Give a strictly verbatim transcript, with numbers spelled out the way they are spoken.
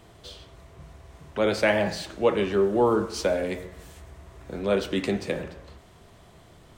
Let us ask, what does your word say? And let us be content.